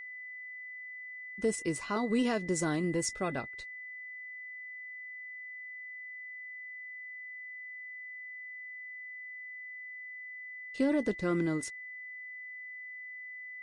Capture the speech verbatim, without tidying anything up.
This is how we have designed this product. Here are the terminals.